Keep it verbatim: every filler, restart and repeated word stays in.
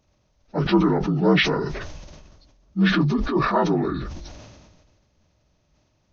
I took it off and glanced at it. Mister Victor Hatherley.